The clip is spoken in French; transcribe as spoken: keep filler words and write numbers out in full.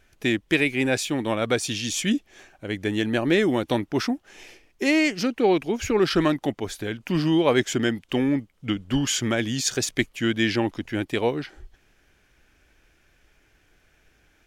tes pérégrinations dans là-bas si j'y suis, avec Daniel Mermet ou un temps de pochon. Et je te retrouve sur le chemin de Compostelle, toujours avec ce même ton de douce malice respectueux des gens que tu interroges.